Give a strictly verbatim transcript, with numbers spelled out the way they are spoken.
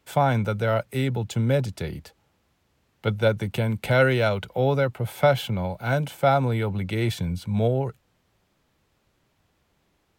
find that they are able to meditate, but that they can carry out all their professional and family obligations more